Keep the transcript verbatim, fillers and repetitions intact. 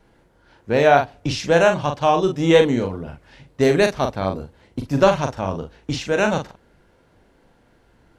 Veya işveren hatalı diyemiyorlar. Devlet hatalı, iktidar hatalı, işveren hatalı.